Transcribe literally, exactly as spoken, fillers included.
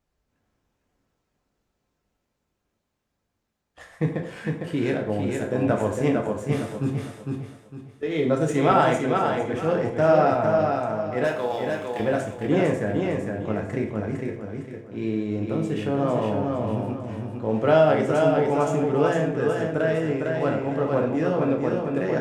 Sí, era como el setenta por ciento. Sí, no sé si más, si más, porque yo estaba, era como, era como primeras experiencias, experiencias con las cripto, con la ¿viste? Y entonces yo no compraba, quizás un poco más imprudente, se trae, bueno, compro cuarenta y dos, cuando cuarenta y tres.